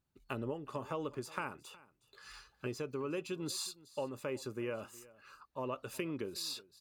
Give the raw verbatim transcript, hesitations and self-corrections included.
And the monk held up his hand, and he said, the religions on the face of the earth are like the fingers